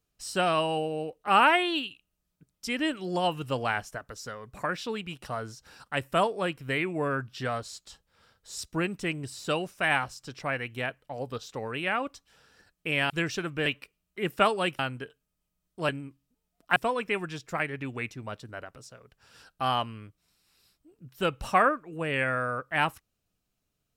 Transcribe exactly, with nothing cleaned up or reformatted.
So I didn't love the last episode, partially because I felt like they were just sprinting so fast to try to get all the story out. And there should have been, like, it felt like, and like, I felt like they were just trying to do way too much in that episode. Um, the part where after